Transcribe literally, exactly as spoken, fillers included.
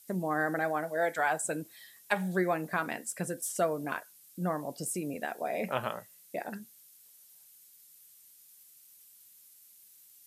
I'm warm and I want to wear a dress, and everyone comments because it's so not normal to see me that way. Uh-huh. Yeah.